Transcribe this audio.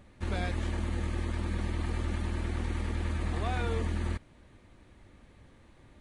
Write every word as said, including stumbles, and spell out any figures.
Dispatch. Hello?